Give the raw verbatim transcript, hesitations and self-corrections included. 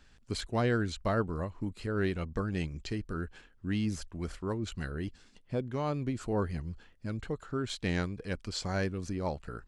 The squire's Barbara, who carried a burning taper wreathed with rosemary, had gone before him and took her stand at the side of the altar.